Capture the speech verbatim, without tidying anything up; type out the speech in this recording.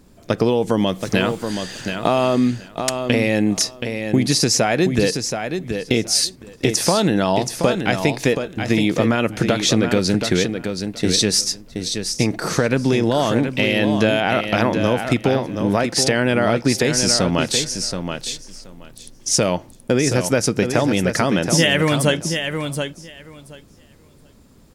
like a little over a month like now. A little over a month now. Um, um, and, and we just decided we that just decided that it's it's, it's fun and all, it's fun but, and I all think that but I the think that amount of production that goes into it that goes into is just is just incredibly, incredibly long, incredibly and, uh, and I don't know if people know if like people staring at our like ugly faces so much. Faces so much. So at least so, that's that's what they tell me in the comments. Yeah, everyone's like, yeah, everyone's like, yeah, everyone's like.